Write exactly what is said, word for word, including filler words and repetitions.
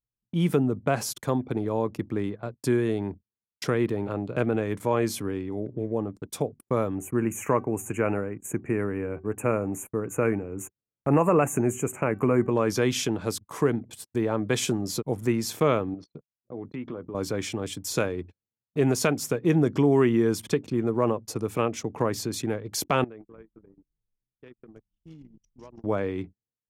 even the best company, arguably, at doing trading and M and A advisory, or, or one of the top firms, really struggles to generate superior returns for its owners. Another lesson is just how globalization has crimped the ambitions of these firms, or deglobalization, I should say, in the sense that in the glory years, particularly in the run-up to the financial crisis, you know, expanding globally gave them a huge runway